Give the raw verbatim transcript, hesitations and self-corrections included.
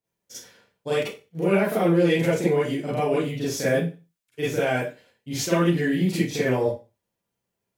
Like, what I found really interesting what you about what you just said is that you started your YouTube channel